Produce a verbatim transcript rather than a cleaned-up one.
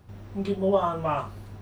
มึงกินเมื่อวานป่ะ